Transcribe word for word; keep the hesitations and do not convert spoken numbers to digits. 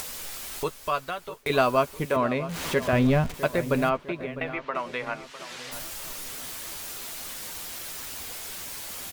ਉਤਪਾਦਾਂ ਤੋਂ ਇਲਾਵਾ ਖਿਡੌਣੇ, ਚਟਾਈਆਂ ਅਤੇ ਬਨਾਵਟੀ ਗਹਿਣੇ ਵੀ ਬਣਾਉਂਦੇ ਹਨ।